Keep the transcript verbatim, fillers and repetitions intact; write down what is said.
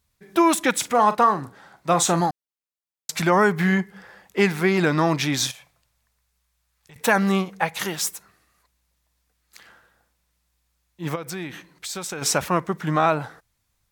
tout ce que tu peux entendre dans ce monde. Parce qu'il a un but, élever le nom de Jésus et t'amener à Christ. Il va dire, puis ça, ça, ça fait un peu plus mal,